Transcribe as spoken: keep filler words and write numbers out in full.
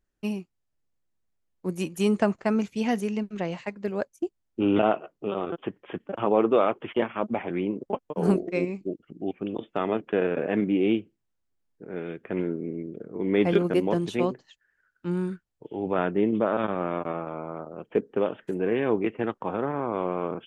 ايه؟ ودي دي انت مكمل فيها، دي اللي مريحاك دلوقتي؟ لا لا، أنا سبت سبتها برضو، قعدت فيها حبة حلوين و- و- اوكي. و- وفي النص عملت ام بي اي. كان الميجر حلو كان جدا، ماركتينج. شاطر. امم. وبعدين بقى سبت بقى اسكندرية وجيت هنا القاهرة.